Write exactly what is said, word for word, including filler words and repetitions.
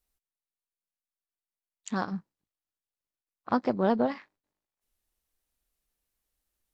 Heeh. Oke, boleh boleh.